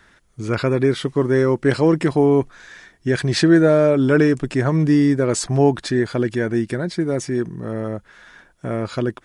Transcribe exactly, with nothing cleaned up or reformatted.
زه ډیر شکر دی. او پیښور کې خو یخني شوی دا لړې پکې هم دي، دغه سموک چې خلک یادوي کنه چې داسې خلک